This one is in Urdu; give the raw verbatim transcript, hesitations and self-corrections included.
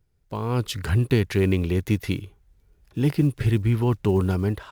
پانچ گھنٹے ٹریننگ لیتی تھی لیکن پھر بھی وہ ٹورنامنٹ